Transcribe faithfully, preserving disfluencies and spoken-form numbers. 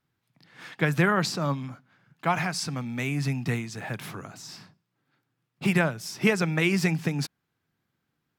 Guys, there are some, God has some amazing days ahead for us. He does. He has amazing things.